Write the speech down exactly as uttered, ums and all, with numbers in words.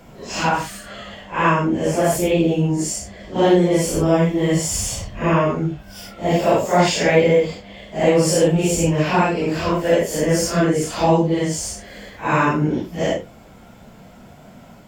tough. Um, there's less meetings, loneliness, aloneness. Um, they felt frustrated. They were sort of missing the hug and comfort, so there's kind of this coldness um, that